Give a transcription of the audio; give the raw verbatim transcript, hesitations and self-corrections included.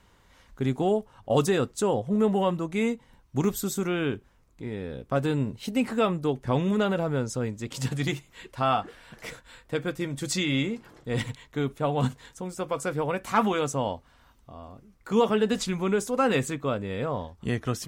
그리고 어제였죠. 홍명보 감독이 무릎 수술을 예, 받은 히딩크 감독 병문안을 하면서 이제 기자들이 다 대표팀 주치 예, 그 병원 송주섭 박사 병원에 다 모여서 어, 그와 관련된 질문을 쏟아냈을 거 아니에요. 예, 그렇습니다.